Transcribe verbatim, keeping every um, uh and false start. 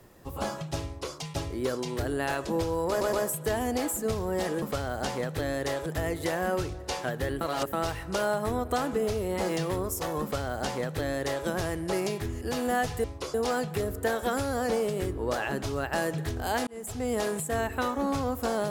يلا العبوا واستانسوا يا الفاه يا طير الاجاوي، هذا الفرح ما هو طبيعي وصوفاه يا طير غني لا توقف تغاني، وعد وعد الاسم ينسى حروفه.